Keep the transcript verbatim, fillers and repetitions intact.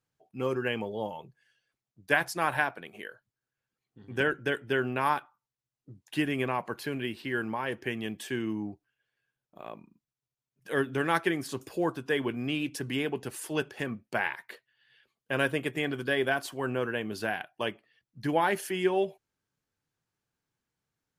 Notre Dame along. That's not happening here. Mm-hmm. They're they're they're not getting an opportunity here, in my opinion, to um, or they're not getting the support that they would need to be able to flip him back. And I think at the end of the day, that's where Notre Dame is at. Like, do I feel